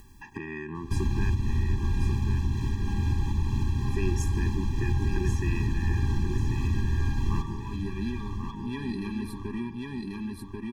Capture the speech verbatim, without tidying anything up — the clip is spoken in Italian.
E non so bene, non so bene. Feste tutte, tutte le sere, tutte le sere. Ah, io, io, io, io, io, io, io, io, io, io, io, io,